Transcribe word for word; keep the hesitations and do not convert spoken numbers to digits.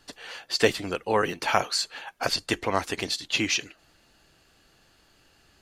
stating that Orient House, as a diplomatic institution.